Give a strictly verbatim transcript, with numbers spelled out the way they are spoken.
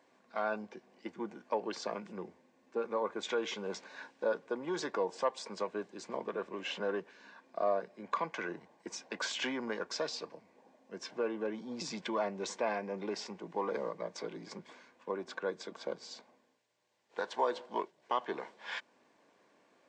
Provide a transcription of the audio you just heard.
and it would always sound new. The, the orchestration is, the, the musical substance of it is not revolutionary. Uh, in contrary, it's extremely accessible. It's very, very easy to understand and listen to bolero. That's a reason for its great success. That's why it's popular.